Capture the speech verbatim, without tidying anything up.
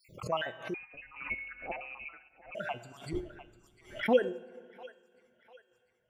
client